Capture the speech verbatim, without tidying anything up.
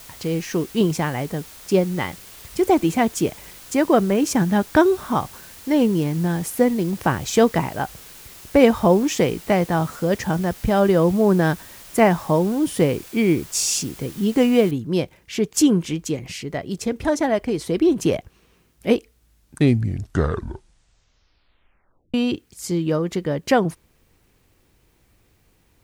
这些树运下来的艰难，就在底下捡。结果没想到刚好那年呢，森林法修改了，被洪水带到河床的漂流木呢，在洪水日起的一个月里面是禁止捡拾的，以前飘下来可以随便捡，哎，那年改了，是由这个政府